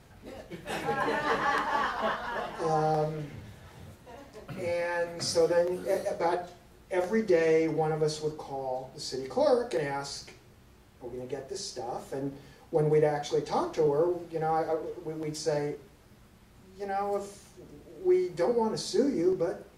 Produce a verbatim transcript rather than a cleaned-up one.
um, and so then about every day, one of us would call the city clerk and ask, are we going to get this stuff? And when we'd actually talk to her, you know, I, I, we'd say, you know, if we don't want to sue you, but